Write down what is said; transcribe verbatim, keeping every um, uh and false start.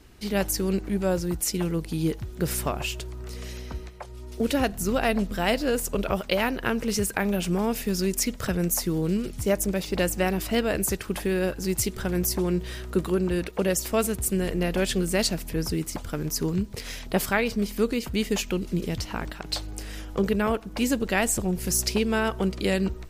über Suizidologie geforscht. Ute hat so ein breites und auch ehrenamtliches Engagement für Suizidprävention. Sie hat zum Beispiel das Werner-Felber-Institut für Suizidprävention gegründet oder ist Vorsitzende in der Deutschen Gesellschaft für Suizidprävention. Da frage ich mich wirklich, wie viele Stunden ihr Tag hat. Und genau diese Begeisterung fürs Thema und ihren